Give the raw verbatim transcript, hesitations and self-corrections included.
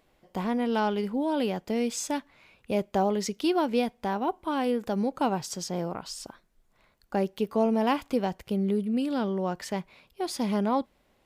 että hänellä oli huolia töissä ja että olisi kiva viettää vapaa-ilta mukavassa seurassa. Kaikki kolme lähtivätkin Ljudmilan luokse, jossa hän auttoi